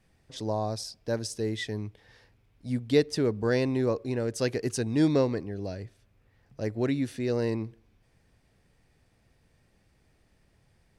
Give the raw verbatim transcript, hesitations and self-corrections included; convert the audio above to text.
loss, devastation, you get to a brand new, you know, it's like a, it's a new moment in your life. Like, what are you feeling?